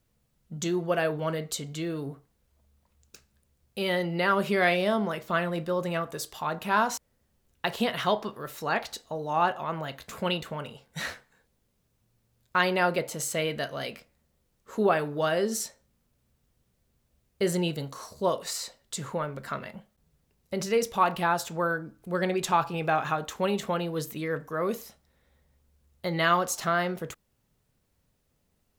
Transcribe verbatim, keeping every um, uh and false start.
do what I wanted to do. And now here I am, like finally building out this podcast. I can't help but reflect a lot on like twenty twenty. I now get to say that like who I was isn't even close to who I'm becoming. In today's podcast, we're we're going to be talking about how twenty twenty was the year of growth, and now it's time for